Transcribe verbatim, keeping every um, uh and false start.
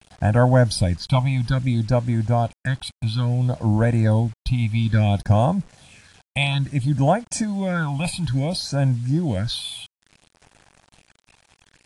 And our website's w w w dot x zone radio t v dot com. And if you'd like to uh, listen to us and view us